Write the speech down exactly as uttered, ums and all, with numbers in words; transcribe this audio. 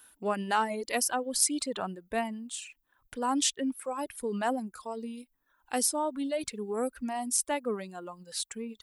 One night, as I was seated on the bench, plunged in frightful melancholy, I saw a belated workman staggering along the street.